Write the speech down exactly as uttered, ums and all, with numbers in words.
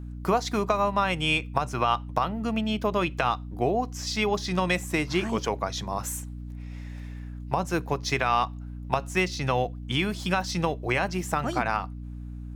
詳しく伺う前に、まずは番組に届いた豪津市推しのメッセージご紹介します、はい、まずこちら、松江市の伊予東の親父さんから、はい、